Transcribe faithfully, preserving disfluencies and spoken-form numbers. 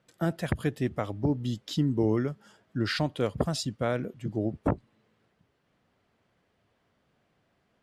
Interprété par Bobby Kimball, le chanteur principal du groupe.